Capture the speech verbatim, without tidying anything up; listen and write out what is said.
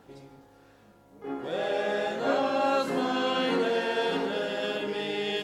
When